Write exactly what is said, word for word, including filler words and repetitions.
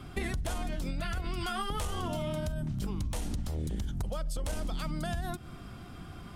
Whatsoever I meant.